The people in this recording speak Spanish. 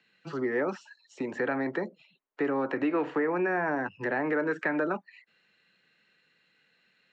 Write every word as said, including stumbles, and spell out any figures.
sus videos, sinceramente, pero te digo, fue una gran, gran escándalo